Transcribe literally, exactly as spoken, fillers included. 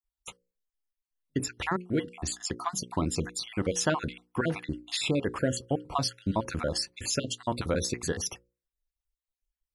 Its apparent weakness is a consequence of its universality, gravity, shared across all possible multiverse, if such multiverse exist.